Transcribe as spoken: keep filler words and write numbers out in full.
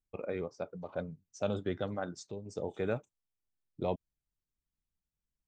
ايوه، ساعة ما كان ثانوس بيجمع الستونز او كده، اللي هو